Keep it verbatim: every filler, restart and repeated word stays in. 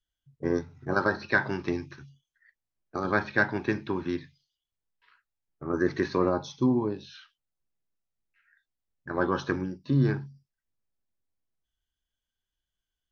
É, ela vai ficar contente. Ela vai ficar contente de te ouvir. Ela deve ter saudades tuas. Ela gosta muito de ti.